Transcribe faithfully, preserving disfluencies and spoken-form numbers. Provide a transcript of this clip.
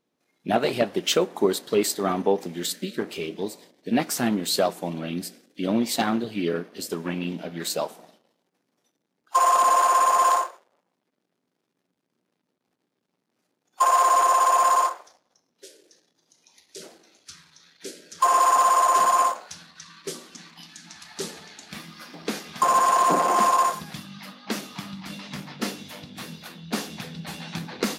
Now that you have the choke cords placed around both of your speaker cables, the next time your cell phone rings, the only sound you'll hear is the ringing of your cell phone.